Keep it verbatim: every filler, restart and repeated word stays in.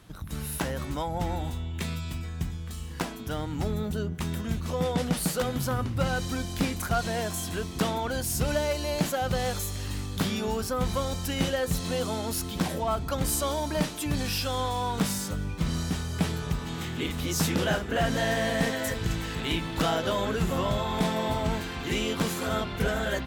Ferment d'un monde plus grand, nous sommes un peuple qui traverse le temps, le soleil, les averses, qui ose inventer l'espérance, qui croit qu'ensemble est une chance. Les pieds sur la planète, les bras dans le vent, des refrains plein la